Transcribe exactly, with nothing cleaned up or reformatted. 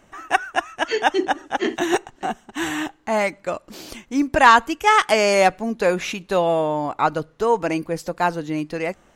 Ecco, in pratica è appunto è uscito ad ottobre, in questo caso Genitori